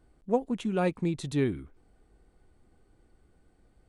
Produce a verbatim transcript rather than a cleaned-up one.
What would you like me to do?